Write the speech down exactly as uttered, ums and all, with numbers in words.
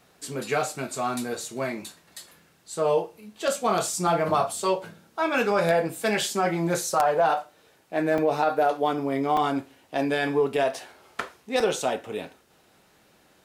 Some adjustments on this wing. So you just want to snug them up. So I'm going to go ahead and finish snugging this side up, and then we'll have that one wing on, and then we'll get the other side put in.